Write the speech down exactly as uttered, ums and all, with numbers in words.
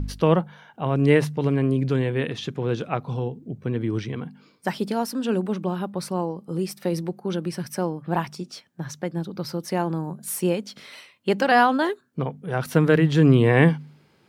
store, ale dnes podľa mňa nikto nevie ešte povedať, že ako ho úplne využijeme. Zachytila som, že Ľuboš Blaha poslal list Facebooku, že by sa chcel vrátiť naspäť na túto sociálnu sieť. Je to reálne? No, ja chcem veriť, že nie.